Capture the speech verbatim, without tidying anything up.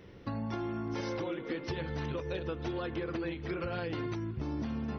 Сколько тех, кто этот лагерный край